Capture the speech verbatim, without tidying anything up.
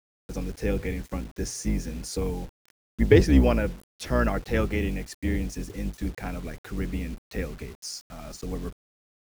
on the tailgating front this season. So we basically want to turn our tailgating experiences into kind of like Caribbean tailgates. Uh, so where we're